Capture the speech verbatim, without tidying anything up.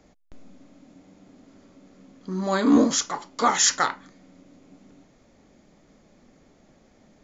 мой муж какашка